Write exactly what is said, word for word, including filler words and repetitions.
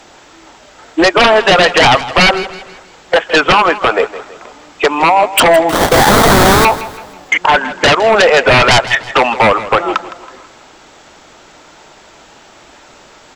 نگاه درجه اول اقتضا میکنه که ما توسعه رو از درون عدالت دنبال کنیم.